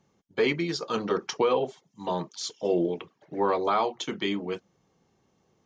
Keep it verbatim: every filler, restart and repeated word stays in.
Babies under twelve months old were allowed to be with